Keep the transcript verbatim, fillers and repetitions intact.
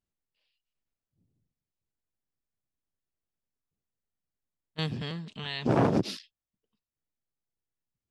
Mh-mh, eh.